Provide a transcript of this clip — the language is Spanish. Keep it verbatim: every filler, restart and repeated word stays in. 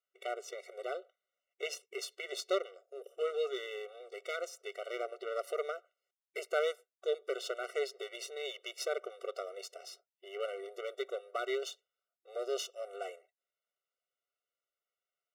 Cars en general, es Speedstorm, un juego de, de Cars, de carrera multiplataforma, esta vez con personajes de Disney y Pixar como protagonistas. Y bueno, evidentemente con varios modos online.